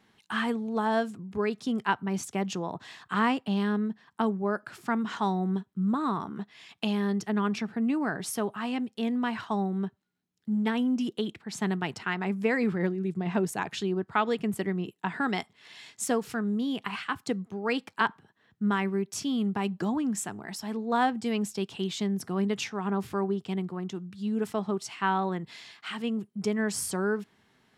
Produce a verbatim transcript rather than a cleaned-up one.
I love breaking up my schedule. I am a work from home mom and an entrepreneur. So I am in my home ninety-eight percent of my time. I very rarely leave my house, actually. You would probably consider me a hermit. So for me, I have to break up my routine by going somewhere. So I love doing staycations, going to Toronto for a weekend and going to a beautiful hotel and having dinner served.